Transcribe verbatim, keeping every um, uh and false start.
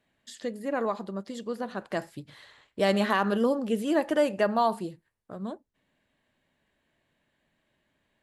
مش في جزيرة لوحده، مفيش جزر هتكفي. يعني هعمل لهم جزيرة كده يتجمعوا فيها، فاهمة؟